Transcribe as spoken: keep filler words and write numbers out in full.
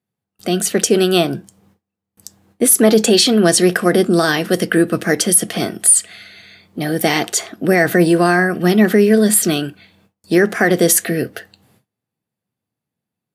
Thanks for tuning in. This meditation was recorded live with a group of participants. Know that wherever you are, whenever you're listening, you're part of this group.